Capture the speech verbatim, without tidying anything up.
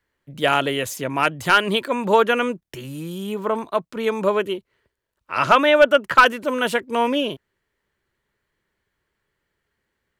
विद्यालयस्य माध्याह्निकं भोजनं तीव्रम् अप्रियं भवति, अहमेव तत् खादितुं न शक्नोमि।